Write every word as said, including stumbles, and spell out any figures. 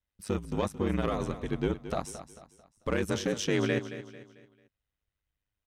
в два с половиной раза, передает ТАСС. Произошедшее является